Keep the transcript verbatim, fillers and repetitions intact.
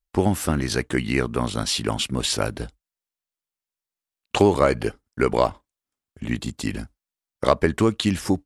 pour enfin les accueillir dans un silence maussade. « Trop raide, le bras, lui dit-il. Rappelle-toi qu'il faut